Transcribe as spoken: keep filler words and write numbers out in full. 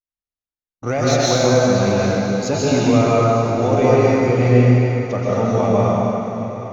Rest well tonight, Zakiwa, warrior, perform